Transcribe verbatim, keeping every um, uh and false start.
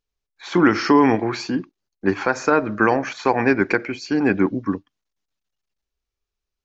Sous le chaume roussi, les façades blanches s'ornaient de capucines et de houblon.